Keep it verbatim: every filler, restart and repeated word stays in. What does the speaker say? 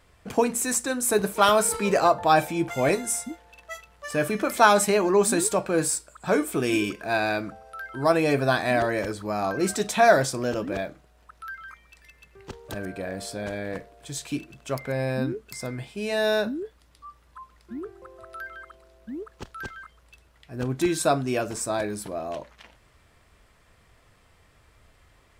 Point system, so the flowers speed it up by a few points. So if we put flowers here, it will also stop us, hopefully, um, running over that area as well. At least deter us a little bit. There we go. So just keep dropping some here. And then we'll do some the other side as well.